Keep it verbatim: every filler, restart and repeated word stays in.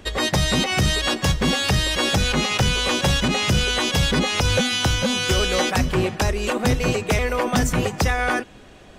जो लोका के परी होली गहणों मसी चांद